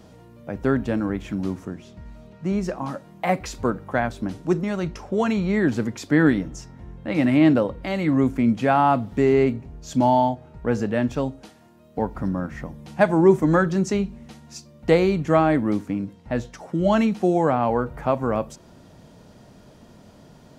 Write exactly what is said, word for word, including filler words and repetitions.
by third-generation roofers. These are expert craftsmen with nearly twenty years of experience. They can handle any roofing job, big, small, residential, or commercial. Have a roof emergency? Stay Dry Roofing has twenty-four hour cover-ups